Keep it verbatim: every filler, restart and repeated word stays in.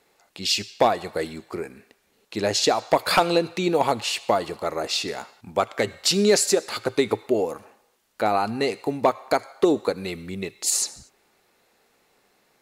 ki sipa jo ka Ukraine kila siapa khang len tino hang sipa jo ka Russia bat ka jingya siat hakate ka por kala ne kumbak kato ka ne minutes